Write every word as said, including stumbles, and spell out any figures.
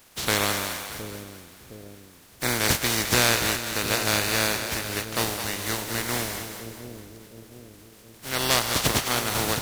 إن في ذلك لآيات لقوم يؤمنون. إن الله سبحانه